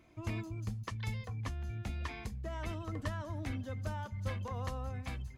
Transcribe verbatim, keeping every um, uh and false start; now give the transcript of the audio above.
Down, down, about the boy.